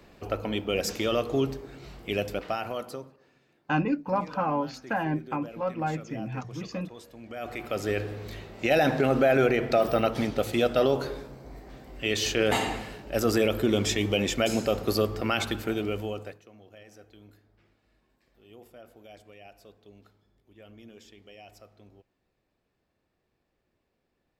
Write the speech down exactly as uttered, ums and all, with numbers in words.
Amiből ez kialakult, illetve párharcok. A new clubhouse stand and floodlights in have recent... hoztunk be, akik azért jelen pillanatban előrébb tartanak, mint a fiatalok, és ez azért a különbségben is megmutatkozott. A második fődőben volt egy csomó helyzetünk, jó felfogásba játszottunk, ugyan minőségben játszhattunk.